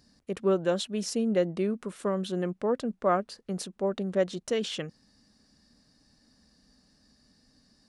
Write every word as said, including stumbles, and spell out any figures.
It will thus be seen that dew performs an important part in supporting vegetation.